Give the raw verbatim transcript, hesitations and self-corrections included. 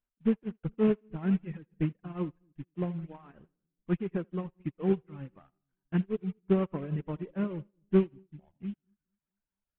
This is the first time he has stayed out this long while, for he has lost his old driver, and wouldn't stir for anybody else till this morning.